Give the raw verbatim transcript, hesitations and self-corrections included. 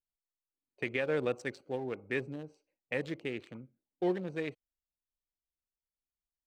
Together, let's explore what business, education, organization,